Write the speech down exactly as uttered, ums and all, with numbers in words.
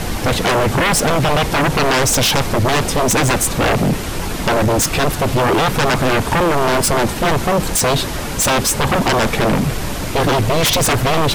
Durch eine groß angelegte Europameisterschaft mit mehr Teams ersetzt werden. Allerdings kämpfte die UEFA nach ihrer Gründung neunzehnhundertvierundfünfzig selbst noch um Anerkennung. Ihre Idee stieß auf wenig